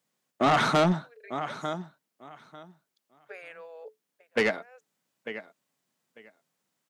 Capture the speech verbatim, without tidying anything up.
Ajá, ajá, ajá, ajá. Pero, pega, pega, pega.